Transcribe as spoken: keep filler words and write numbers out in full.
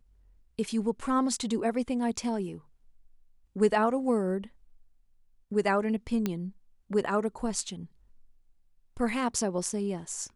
if you will promise to do everything I tell you, without a word, without an opinion, without a question, perhaps I will say yes.